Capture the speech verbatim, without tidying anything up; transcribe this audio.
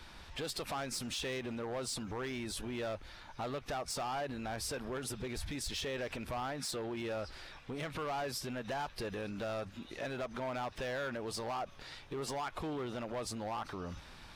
just to find some shade, and there was some breeze. We uh, I looked outside and I said, where's the biggest piece of shade I can find? So we uh, we improvised and adapted, and uh, ended up going out there, and it was a lot it was a lot cooler than it was in the locker room.